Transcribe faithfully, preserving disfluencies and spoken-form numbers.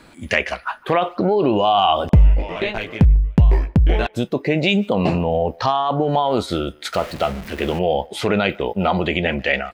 痛いから。トラックボールは、ずっとケンジントンのターボマウス使ってたんだけども、それないと何もできないみたいな。